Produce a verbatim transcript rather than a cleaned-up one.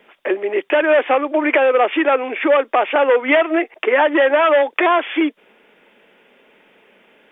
El Ministerio de Salud Pública de Brasil anunció el pasado viernes que ha llenado casi